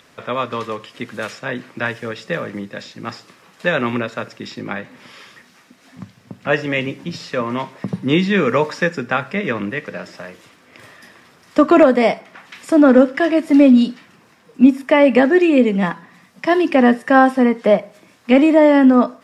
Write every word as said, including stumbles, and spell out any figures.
方はどうぞお聞きください。代表してお読みいたします。では野村さつき姉妹、はじめに一章のにじゅうろく節だけ読んでください。ところでそのろっかげつめに御使いガブリエルが神から使わされてガリラヤの